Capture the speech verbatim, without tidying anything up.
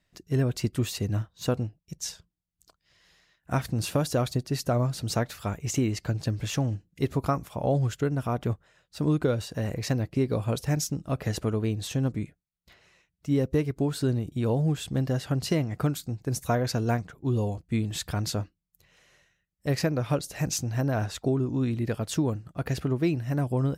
eller hvor tit du sender sådan et. Aftens første afsnit, det stammer som sagt fra Æstetisk Kontemplation, et program fra Aarhus Studenteradio, som udgøres af Alexander Kirkegaard Holst Hansen og Kasper Lovén Sønderby. De er begge bosiddende i Aarhus, men deres håndtering af kunsten, den strækker sig langt ud over byens grænser. Alexander Holst Hansen, han er skolet ud i litteraturen, og Kasper Lovén, han er rundet